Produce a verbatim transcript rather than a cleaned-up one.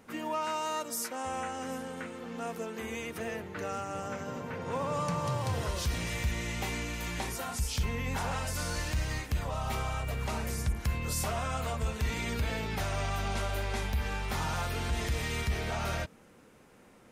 You are the Son of the living God. Oh, Jesus, Jesus, I believe you are the Christ, the Son of the living God. I believe it. I